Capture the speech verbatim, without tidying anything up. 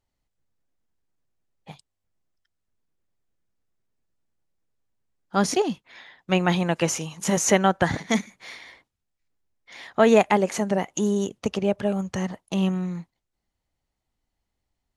¿Oh, sí? Me imagino que sí, se, se nota. Oye, Alexandra, y te quería preguntar, em,